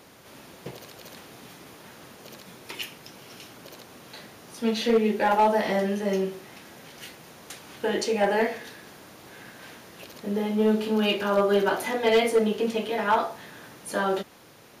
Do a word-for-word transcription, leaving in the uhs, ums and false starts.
Just make sure you grab all the ends and put it together. And then you can wait probably about ten minutes and you can take it out. So